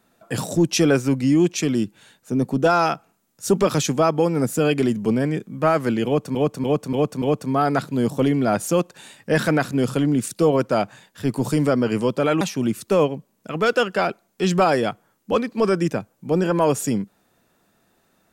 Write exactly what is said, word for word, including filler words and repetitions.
האיכות של הזוגיות שלי, זו נקודה סופר חשובה, בואו ננסה רגע להתבונן בה ולראות מרות מרות מרות מרות מה אנחנו יכולים לעשות, איך אנחנו יכולים לפתור את החיכוכים והמריבות הללו, משהו לפתור, הרבה יותר קל, יש בעיה, בואו נתמודד איתה, בואו נראה מה עושים.